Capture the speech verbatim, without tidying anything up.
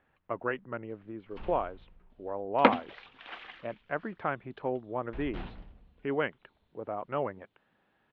A great many of these replies were lies, and every time he told one of these, he winked without knowing it.